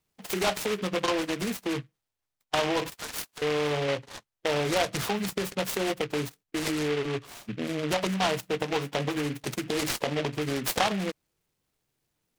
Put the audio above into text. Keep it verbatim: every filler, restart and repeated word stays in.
Я абсолютно добровольно-действую, а вот э, э, я пишу, естественно, все это, то есть и, э, я понимаю, что это может там выглядеть, какие-то вещи там могут выглядеть странными.